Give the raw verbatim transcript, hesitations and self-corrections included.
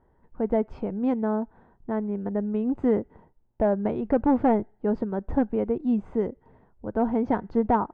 会在前面呢？那你们的名字的每一个部分有什么特别的意思，我都很想知道。